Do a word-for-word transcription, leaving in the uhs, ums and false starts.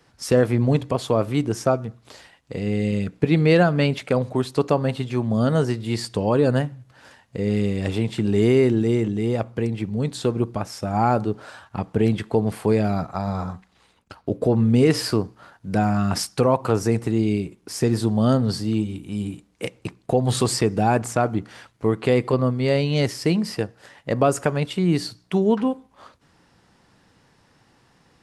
serve muito para sua vida, sabe? É, primeiramente, que é um curso totalmente de humanas e de história, né? É, a gente lê, lê, lê, aprende muito sobre o passado, aprende como foi a, a- o começo das trocas entre seres humanos e, e- e como sociedade, sabe? Porque a economia, em essência, é basicamente isso. Tudo